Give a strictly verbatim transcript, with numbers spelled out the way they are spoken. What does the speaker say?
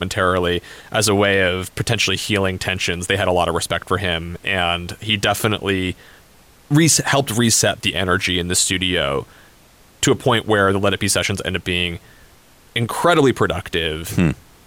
momentarily as a way of potentially healing tensions. They had a lot of respect for him, and he definitely res- helped reset the energy in the studio to a point where the Let It Be sessions end up being incredibly productive, hmm.